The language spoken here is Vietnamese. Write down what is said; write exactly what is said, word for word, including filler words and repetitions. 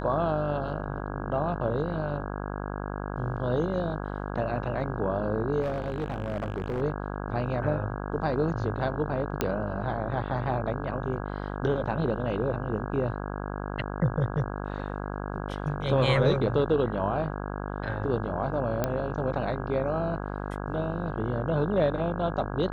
có đó hồi đấy ờ, hồi đấy ờ, thằng à, thằng anh của cái, cái thằng mà bằng tuổi tôi ấy, hai anh em á, À, cũng hay có cái chuyện hai cũng hay có kiểu là hai hai hai hai đánh nhau thì đứa thắng thì được cái này đứa thắng thì được cái kia. nghe Xong rồi nghe hồi đấy kiểu luôn. tôi tôi còn nhỏ ấy, À. tôi còn nhỏ, xong rồi xong rồi thằng anh kia nó nó kiểu như là nó hứng lên, nó nó tập viết